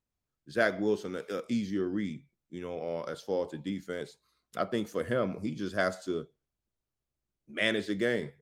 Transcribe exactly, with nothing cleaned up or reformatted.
Zach Wilson an easier read, you know, uh, as far as the defense. I think for him, he just has to manage the game.